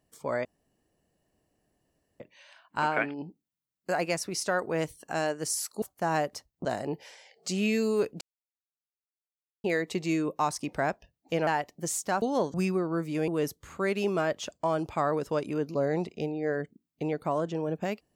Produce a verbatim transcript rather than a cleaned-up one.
for it. Um, okay. I guess we start with uh, the school that then. Do you here to do OSCE prep? In that the stuff we were reviewing was pretty much on par with what you had learned in your in your college in Winnipeg?